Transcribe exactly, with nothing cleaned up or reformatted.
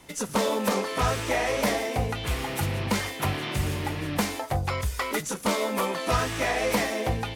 It's a full moon funky. It's a full moon funky.